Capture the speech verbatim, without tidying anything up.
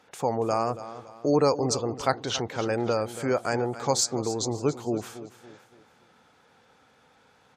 Formular oder unseren praktischen Kalender für einen kostenlosen Rückruf.